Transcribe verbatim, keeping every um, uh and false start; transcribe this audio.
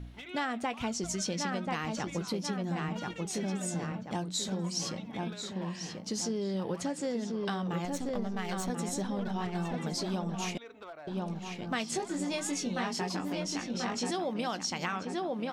那在开始之前，先跟大家讲，我最近跟大家讲，我车子要出险，要出险，就是我车子呃买了车，我们买了车子之后的话呢，我们是用权，用权。买车子这件事情也要小小分享一下。其实我没有想要，其实我没有。